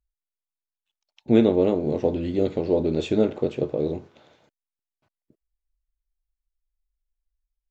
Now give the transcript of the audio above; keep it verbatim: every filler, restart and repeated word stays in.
Oui, non, voilà, ou un joueur de Ligue un qu'un joueur de national, quoi, tu vois, par exemple.